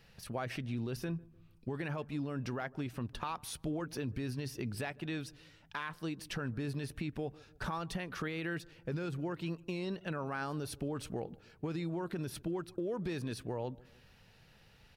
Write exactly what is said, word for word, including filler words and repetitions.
So why should you listen? We're going to help you learn directly from top sports and business executives, athletes turned business people, content creators, and those working in and around the sports world. Whether you work in the sports or business world,